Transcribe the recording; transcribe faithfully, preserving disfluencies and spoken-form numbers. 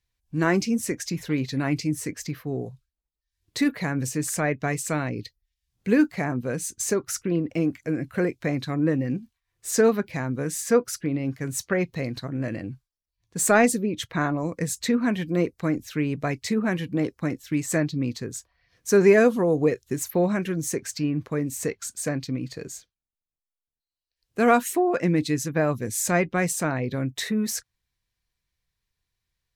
nineteen sixty-three to nineteen sixty-four. Two canvases side by side. Blue canvas, silkscreen ink and acrylic paint on linen. Silver canvas, silkscreen ink and spray paint on linen. The size of each panel is two hundred eight point three by two hundred eight point three centimetres, so the overall width is four hundred sixteen point six centimetres. There are four images of Elvis side by side on two